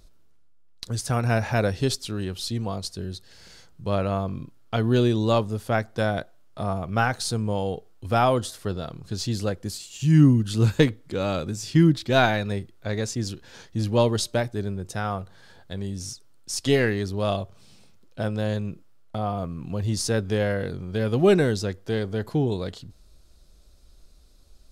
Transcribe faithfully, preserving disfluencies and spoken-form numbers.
this town had had a history of sea monsters, but um, I really love the fact that uh, Maximo vouched for them, because he's like this huge, like uh, this huge guy, and they, I guess he's he's well respected in the town, and he's scary as well. And then um, when he said they're they're the winners, like they're they're cool, like he